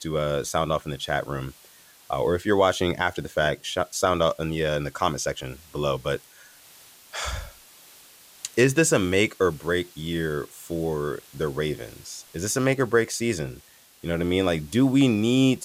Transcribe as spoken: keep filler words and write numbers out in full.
to uh, sound off in the chat room. Uh, or if you're watching after the fact, sh- sound out in the, uh, in the comment section below. But is this a make or break year for the Ravens? Is this a make or break season? You know what I mean? Like, do we need